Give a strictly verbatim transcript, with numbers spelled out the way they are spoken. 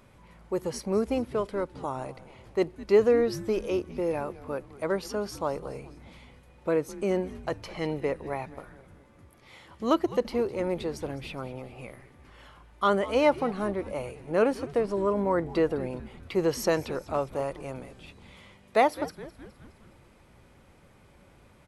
With a smoothing filter applied that dithers the eight bit output ever so slightly, but it's in a ten bit wrapper. Look at the two images that I'm showing you here. On the A F one hundred A, notice that there's a little more dithering to the center of that image. That's what's